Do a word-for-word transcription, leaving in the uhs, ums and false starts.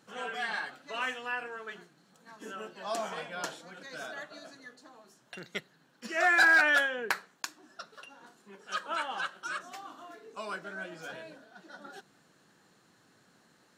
Go back. Bilaterally. You know, oh my gosh, look okay, at that. Start using your toes. Yay! oh. oh, I better not use that.